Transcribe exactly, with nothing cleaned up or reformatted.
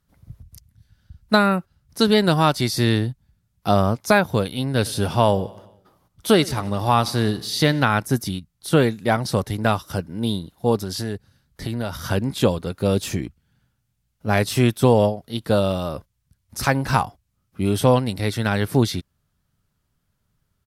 那这边的话，其实呃，在混音的时候，最常的话是先拿自己最两首听到很腻，或者是听了很久的歌曲来去做一个参考。比如说，你可以去拿去复习。